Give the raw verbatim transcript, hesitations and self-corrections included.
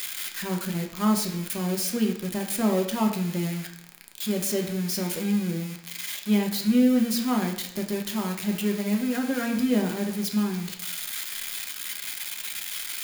How could I possibly fall asleep with that fellow talking there? He had said to himself angrily, yet knew in his heart that their talk had driven every other idea out of his mind.